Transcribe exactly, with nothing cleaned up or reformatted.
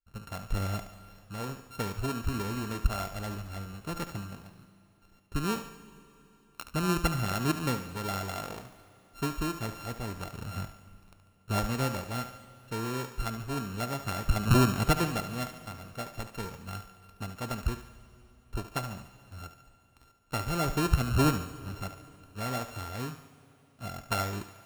เป็นของแท้แล้วเศษหุ้นที่เหลืออยู่ในพอร์ตอะไรยังไงมันก็จะคำนวณทีนี้มันมีปัญหานิดหนึ่งเวลาเราซื้อซื้อขายขายบ่อยๆนะฮะเราไม่ได้แบบว่าซื้อพันหุ้นแล้วก็ขายพันหุ้นถ้าเป็นแบบนี้มันก็ชัดเจนนะมันก็บันทึกถูกต้องนะครับแต่ถ้าเราซื้อพันหุ้นนะครับแล้วเราขายไป